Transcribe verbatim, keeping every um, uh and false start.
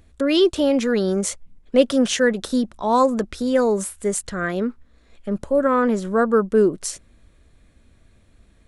three tangerines, making sure to keep all the peels this time, and put on his rubber boots.